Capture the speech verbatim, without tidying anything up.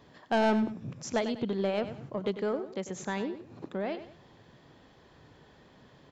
Um, slightly to the left of the girl, there's a sign, correct?